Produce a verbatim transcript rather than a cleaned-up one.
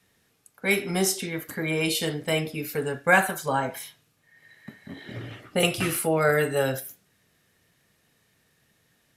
Great mystery of creation, thank you for the breath of life. Thank you for the